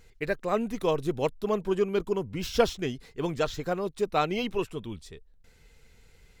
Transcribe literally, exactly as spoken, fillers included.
এটা ক্লান্তিকর যে বর্তমান প্রজন্মের কোনও বিশ্বাস নেই এবং যা শেখানো হচ্ছে তা নিয়েই প্রশ্ন তুলছে।